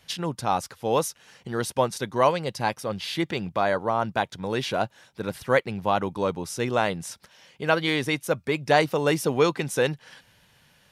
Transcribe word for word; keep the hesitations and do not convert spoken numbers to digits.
National Task Force in response to growing attacks on shipping by Iran-backed militia that are threatening vital global sea lanes. In other news, it's a big day for Lisa Wilkinson.